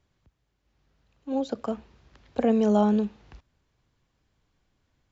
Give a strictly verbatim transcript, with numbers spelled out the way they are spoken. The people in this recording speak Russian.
музыка про милану